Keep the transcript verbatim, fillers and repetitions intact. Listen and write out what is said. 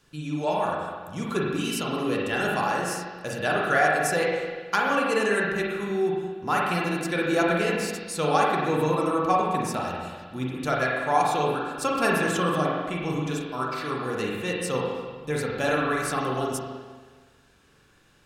You are. You could be someone who identifies as a Democrat and say, I want to get in there and pick who my candidate's going to be up against, so I could go vote on the Republican side. We talk that crossover. Sometimes there's sort of like people who just aren't sure where they fit, so there's a better race on the ones